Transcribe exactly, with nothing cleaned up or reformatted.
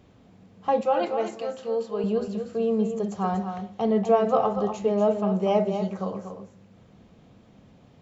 Hydraulic rescue tools were used to free Mister Tan and the driver of the trailer from their vehicles.